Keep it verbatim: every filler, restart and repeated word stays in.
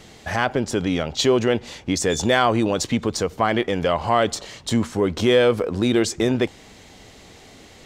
happened to the young children. He says now he wants people to find it in their hearts to forgive leaders in the